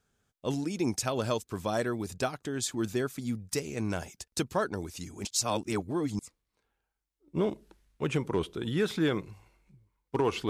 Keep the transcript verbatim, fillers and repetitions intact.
A leading telehealth provider with doctors who are there for you day and night to partner with you and solve a world. Ну, очень просто. Если прошлое